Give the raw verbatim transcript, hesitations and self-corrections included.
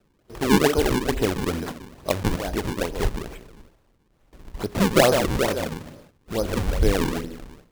political implications of the active legislation. The two thousand seven was a very